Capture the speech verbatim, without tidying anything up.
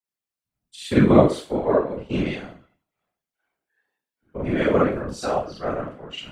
Two votes for Bohemia. Bohemia voting for himself is rather unfortunate.